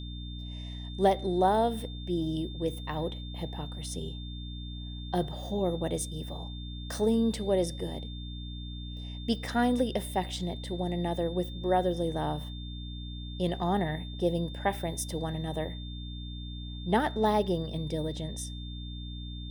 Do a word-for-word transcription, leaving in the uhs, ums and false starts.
Let love be without hypocrisy. Abhor what is evil. Cling to what is good. Be kindly affectionate to one another with brotherly love, in honor giving preference to one another, not lagging in diligence,